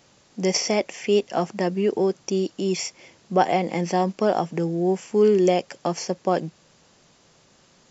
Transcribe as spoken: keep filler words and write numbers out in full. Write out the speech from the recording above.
the sad fate of W O T is but an example of the woeful lack of support